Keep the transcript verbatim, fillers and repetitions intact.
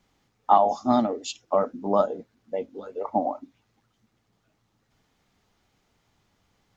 All hunters are blow. They blow their horn.